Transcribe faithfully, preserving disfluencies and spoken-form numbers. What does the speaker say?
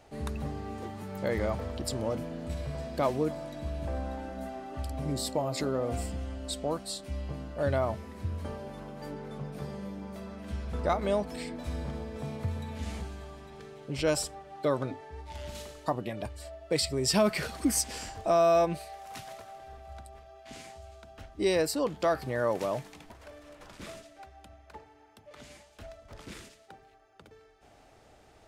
There you go. Get some wood. Got wood. New sponsor of sports. Or no. Got milk. Just government propaganda. Basically is how it goes. Um, yeah, it's a little dark in here, oh well.